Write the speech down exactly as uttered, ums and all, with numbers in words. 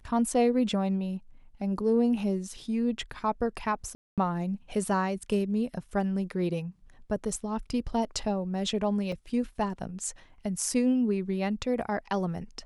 Conseil rejoined me, and gluing his huge copper caps on mine, his eyes gave me a friendly greeting. But this lofty plateau measured only a few fathoms, and soon we re-entered our element.